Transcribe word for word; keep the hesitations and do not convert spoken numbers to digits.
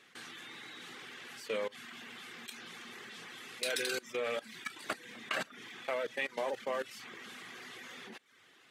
So that is uh, how I paint model parts.